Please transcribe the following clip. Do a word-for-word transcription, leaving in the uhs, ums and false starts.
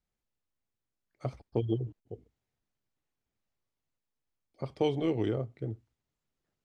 achttausend Euro. achttausend Euro, ja, gerne.